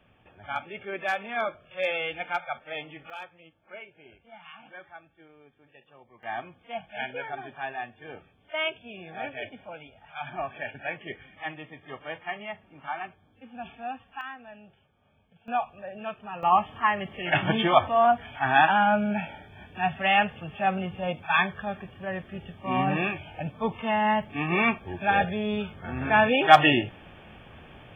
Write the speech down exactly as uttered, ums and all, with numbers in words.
นะครับนี่คือ Daniel K นะครับกับเพลง You Drive Me Crazy. Yeah. Welcome to Sunjet Show program. Yes. And welcome to Thailand too. Thank you. Very beautiful here. Okay, thank you. And this is your first time here in Thailand? It's my first time and it's not not my last time. It's really beautiful. Sure. Uh-huh. Um, my friends from traveling say Bangkok is very beautiful. Mm-hmm. And Phuket. Mm-hmm. Krabi. Mm-hmm. Krabi. Krabi.